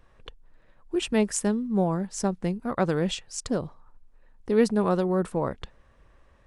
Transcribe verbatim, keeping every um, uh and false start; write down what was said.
which makes them more something or otherish still. There is no other word for it.